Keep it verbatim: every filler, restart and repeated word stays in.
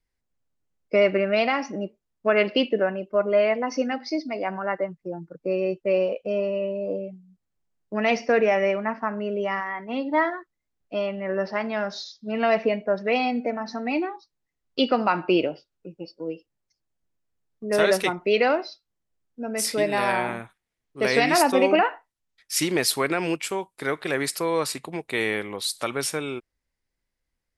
que de primeras, ni por el título ni por leer la sinopsis, me llamó la atención, porque dice eh, una historia de una familia negra en los años mil novecientos veinte más o menos, y con vampiros. Dices, uy, lo de ¿Sabes los qué? vampiros no me Sí, suena. la, ¿Te la he suena la visto. película? Sí, me suena mucho. Creo que la he visto así como que los, tal vez el